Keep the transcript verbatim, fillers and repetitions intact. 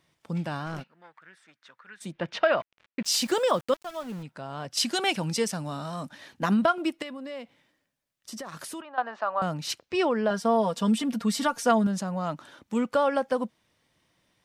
본다. 뭐 그럴 수 있죠. 그럴 수 있다 쳐요. 지금이 어떤 상황입니까? 지금의 경제 상황, 난방비 때문에 진짜 악소리 나는 상황, 식비 올라서 점심도 도시락 싸오는 상황, 물가 올랐다고